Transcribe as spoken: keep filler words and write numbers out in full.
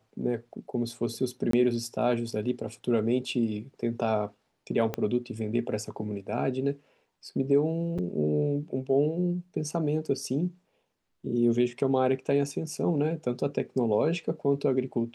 né, como se fossem os primeiros estágios ali para futuramente tentar criar um produto e vender para essa comunidade, né? Isso me deu um, um, um bom pensamento, assim, e eu vejo que é uma área que está em ascensão, né? Tanto a tecnológica quanto a agricultura